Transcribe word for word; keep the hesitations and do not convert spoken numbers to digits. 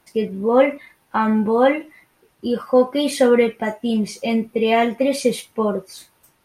basquetbol, handbol i hoquei sobre patins, entre altres esports.